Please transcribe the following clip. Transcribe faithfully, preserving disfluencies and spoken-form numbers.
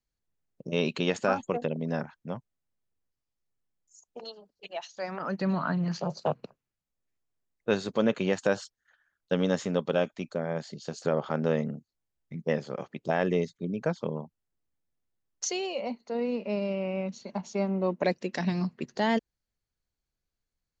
eh, y que ya estabas por Ok. terminar, ¿no? Sí, sí, ya estoy en mis últimos años. Entonces se supone que ya estás también haciendo prácticas y estás trabajando en, en qué es, hospitales, clínicas o... Sí, estoy eh, sí, haciendo prácticas en hospital.